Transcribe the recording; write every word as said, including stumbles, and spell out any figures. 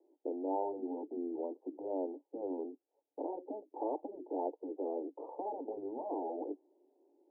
and now we will be once again soon. But I think property taxes are incredibly low.